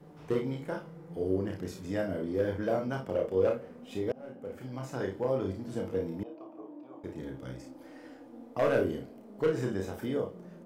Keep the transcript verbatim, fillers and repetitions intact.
técnica o una especificidad en habilidades blandas para poder llegar al perfil más adecuado a los distintos emprendimientos productivos que tiene el país. Ahora bien, ¿cuál es el desafío?